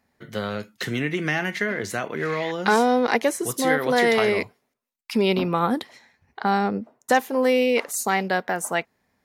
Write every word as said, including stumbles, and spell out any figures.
the community manager? Is that what your role is? Um, I guess it's what's more your, what's like your title? Community mod. Um, definitely signed up as like